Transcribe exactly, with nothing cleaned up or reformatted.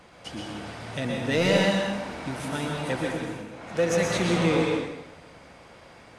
And there you find everything. That is actually the